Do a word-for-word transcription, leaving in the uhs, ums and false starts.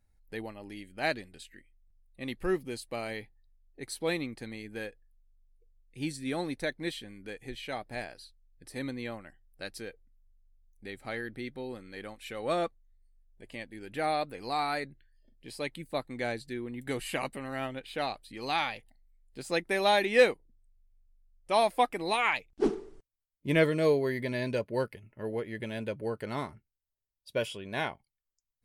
they want to leave that industry. And he proved this by explaining to me that he's the only technician that his shop has. It's him and the owner. That's it. They've hired people and they don't show up. They can't do the job. They lied. Just like you fucking guys do when you go shopping around at shops. You lie. Just like they lie to you. It's all a fucking lie. You never know where you're going to end up working or what you're going to end up working on. Especially now.